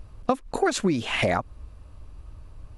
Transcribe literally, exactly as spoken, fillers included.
Of course we have.